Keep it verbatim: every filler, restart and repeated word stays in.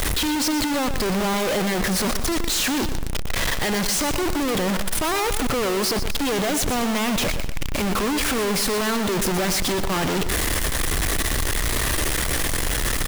She was interrupted while an exhausted shriek, and a second later, five girls appeared as by magic and gleefully surrounded the rescue party.